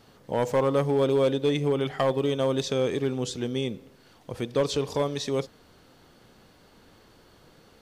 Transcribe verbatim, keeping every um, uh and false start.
وغفر له ولوالديه وللحاضرين ولسائر المسلمين. وفي الدرس الخامس